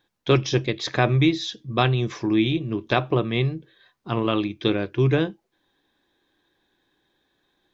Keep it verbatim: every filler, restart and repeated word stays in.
Tots aquests canvis van influir notablement en la literatura.